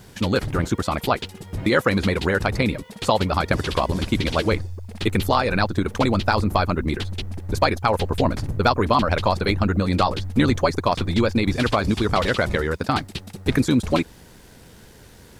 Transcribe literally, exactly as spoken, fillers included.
lift during supersonic flight. The airframe is made of rare titanium, solving the high temperature problem and keeping it lightweight. It can fly at an altitude of twenty-one thousand five hundred meters. Despite its powerful performance, the Valkyrie bomber had a cost of eight hundred million dollars, nearly twice the cost of the U S Navy's Enterprise nuclear-powered aircraft carrier at the time. It consumes twenty